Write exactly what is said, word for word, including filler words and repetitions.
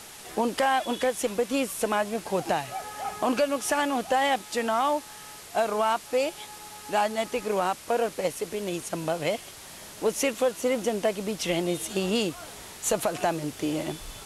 उनका उनका सिंपैथी समाज में खोता है, उनका नुकसान होता है। अब चुनाव रुआब पे, राजनीतिक रुआब पर और पैसे पे नहीं संभव है, वो सिर्फ और सिर्फ जनता के बीच रहने से ही सफलता मिलती है।